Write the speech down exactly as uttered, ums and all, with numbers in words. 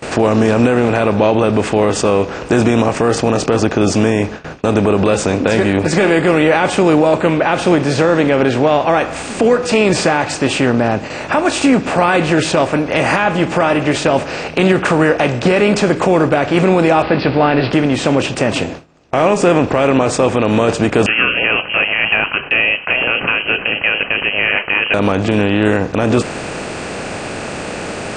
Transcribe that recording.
For me, I've never even had a bobblehead before, so this being my first one, especially because it's me, nothing but a blessing. Thank you. It's going to be a good one. You're absolutely welcome, absolutely deserving of it as well. All right, fourteen sacks this year, man. How much do you pride yourself, and have you prided yourself in your career at getting to the quarterback, even when the offensive line is giving you so much attention? I honestly haven't prided myself in it much because at my junior year, and I just